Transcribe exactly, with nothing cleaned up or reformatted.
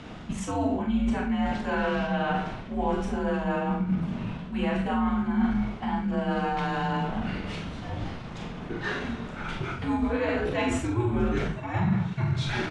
we saw on internet uh, what uh, we have done, and uh, Google, thanks to Google.